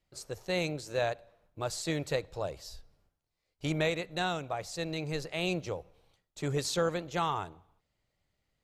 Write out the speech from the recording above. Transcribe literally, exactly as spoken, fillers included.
the things that must soon take place. He made it known by sending his angel to his servant John,